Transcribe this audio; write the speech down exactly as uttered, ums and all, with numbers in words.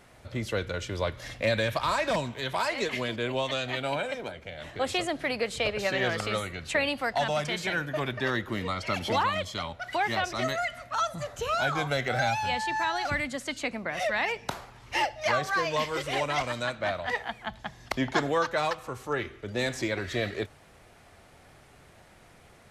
piece right there. She was like, and if I don't, if I get winded, well then, you know, anybody can. Well, she's so, in pretty good shape. If you haven't noticed. She's really good training shape. for a competition. Although I did get her to go to Dairy Queen last time she was what? on the show. For yes, I, supposed to I did make it happen. Yeah, she probably ordered just a chicken breast, right? The ice cream right. lovers won out on that battle. You can work out for free with Nancy at her gym. It